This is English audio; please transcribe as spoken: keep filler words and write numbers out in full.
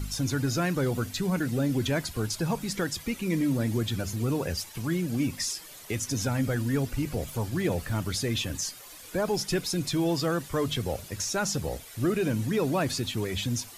Lessons are designed by over two hundred language experts to help you start speaking a new language in as little as three weeks. It's designed by real people for real conversations. Babbel's tips and tools are approachable, accessible, rooted in real-life situations,